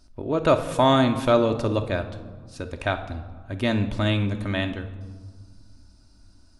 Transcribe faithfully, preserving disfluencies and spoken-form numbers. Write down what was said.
"But what a fine fellow to look at," said the captain, again playing the commander.